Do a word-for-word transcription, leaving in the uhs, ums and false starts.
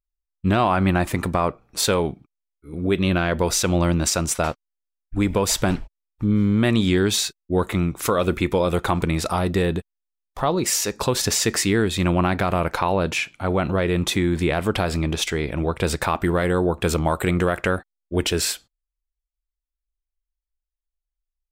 No, I mean, I think about, so Whitney and I are both similar in the sense that we both spent many years working for other people, other companies. I did probably six, close to six years. You know, when I got out of college, I went right into the advertising industry and worked as a copywriter, worked as a marketing director, which is